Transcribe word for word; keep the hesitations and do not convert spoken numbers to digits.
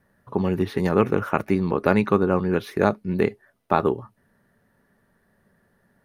como el diseñador del Jardín Botánico de la Universidad de Padua.